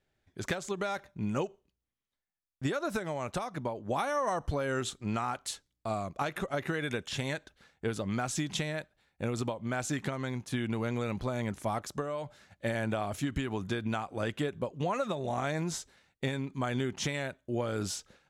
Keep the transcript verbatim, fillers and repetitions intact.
Is Kessler back? Nope. The other thing I want to talk about, why are our players not... Um, I, I created a chant. It was a Messi chant, and it was about Messi coming to New England and playing in Foxborough, and uh, a few people did not like it. But one of the lines in my new chant was